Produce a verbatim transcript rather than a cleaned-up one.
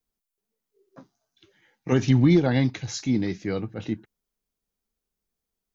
Roedd hi wir angen cysgu neithiwr, felly